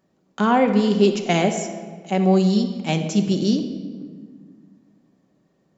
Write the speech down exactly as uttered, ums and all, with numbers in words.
R V H S M O E and T P E